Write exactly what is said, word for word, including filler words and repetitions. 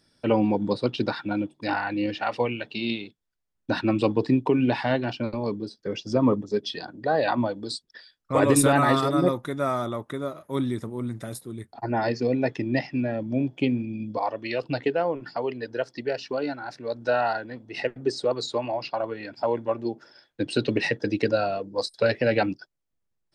لو ما اتبسطش ده احنا نب- يعني مش عارف اقول لك ايه. ده احنا مظبطين كل حاجه عشان هو يتبسط يا باشا، ازاي ما يتبسطش يعني؟ لا يا عم هيتبسط. وبعدين خلاص، بقى انا عايز انا انا اقول لك، لو كده لو كده قول لي، طب قول لي انت عايز تقول ايه. انا عايز اقول لك ان احنا ممكن بعربياتنا كده ونحاول ندرافت بيها شويه. انا عارف الواد ده بيحب السواقه بس هو معهوش عربيه، نحاول برضو نبسطه بالحته دي كده بسطايه كده جامده.